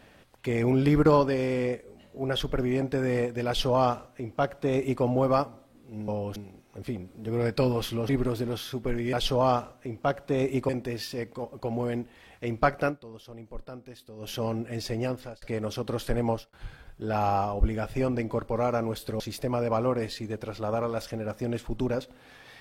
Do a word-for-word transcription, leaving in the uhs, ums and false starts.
Que un libro de una superviviente de, de la Shoah impacte y conmueva, los, en fin, yo creo que todos los libros de los supervivientes de la Shoah impacte y se conmueven e impactan, todos son importantes, todos son enseñanzas que nosotros tenemos la obligación de incorporar a nuestro sistema de valores y de trasladar a las generaciones futuras.